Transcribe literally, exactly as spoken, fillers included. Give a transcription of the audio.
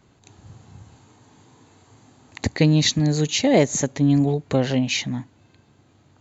конечно изучается ты не глупая женщина